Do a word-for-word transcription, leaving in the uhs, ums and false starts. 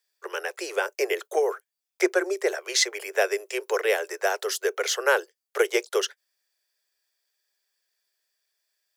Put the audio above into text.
nativa en el Core, que permite la visibilidad en tiempo real de datos de personal, proyectos